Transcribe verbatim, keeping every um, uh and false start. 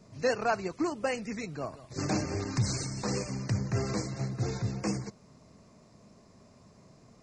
de Radio Club veinticinco.